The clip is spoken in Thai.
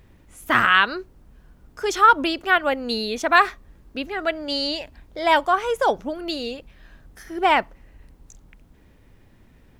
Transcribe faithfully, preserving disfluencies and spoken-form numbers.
สามคือชอบบรีฟงานวันนี้ใช่ปะบรีฟงานวันนี้แล้วก็ให้ส่งพรุ่งนี้คือแบบ